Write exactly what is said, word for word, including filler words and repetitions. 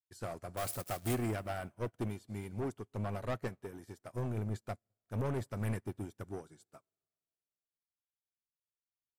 Toisaalta vastata viriävään optimismiin muistuttamalla rakenteellisista ongelmista ja monista menetetyistä vuosista.